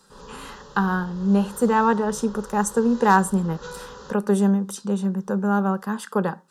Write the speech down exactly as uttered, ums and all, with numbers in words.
A nechci dávat další podcastový prázdniny, protože mi přijde, že by to byla velká škoda.